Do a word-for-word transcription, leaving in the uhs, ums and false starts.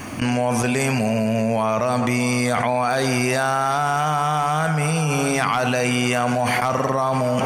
مظلم وربيع أيامي علي محرم